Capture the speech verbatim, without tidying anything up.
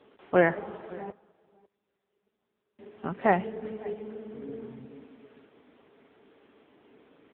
Where? Okay.